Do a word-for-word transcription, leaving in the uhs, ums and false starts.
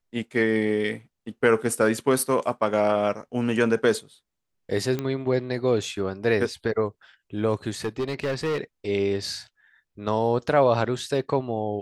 y que, y- pero que está dispuesto a pagar un millón de pesos. Ese es muy un buen negocio, Eh, Andrés, pero lo que usted tiene que hacer es no trabajar usted como